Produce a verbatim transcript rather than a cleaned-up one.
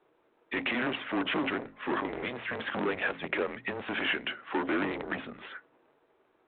It caters for children for whom mainstream schooling has become insufficient for varying reasons.